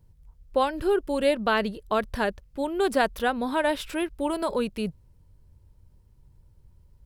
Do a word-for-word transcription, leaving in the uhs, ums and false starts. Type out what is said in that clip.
পণ্ঢরপুরের বারী অর্থাৎ পুণ্যযাত্রা মহারাষ্ট্রের পুরনো ঐতিহ্য।